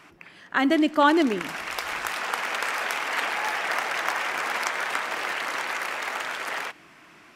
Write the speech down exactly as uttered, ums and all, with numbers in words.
and an economy